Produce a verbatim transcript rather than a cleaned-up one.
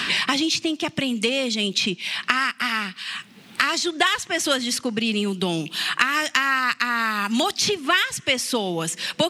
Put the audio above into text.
A gente tem que aprender, gente, a... a a ajudar as pessoas a descobrirem o dom, a, a, a motivar as pessoas, porque